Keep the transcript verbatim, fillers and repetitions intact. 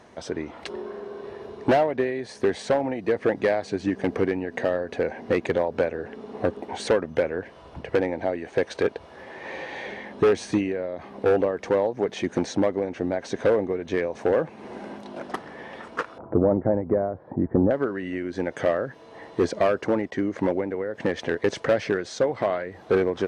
Nowadays, there's so many different gases you can put in your car to make it all better, or sort of better, depending on how you fixed it. There's the uh, old R twelve, which you can smuggle in from Mexico and go to jail for. The one kind of gas you can never reuse in a car is R twenty-two from a window air conditioner. Its pressure is so high that it'll just